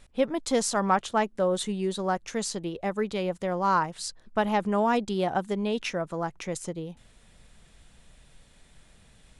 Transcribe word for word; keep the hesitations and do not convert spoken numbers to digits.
Hypnotists are much like those who use electricity every day of their lives, but have no idea of the nature of electricity.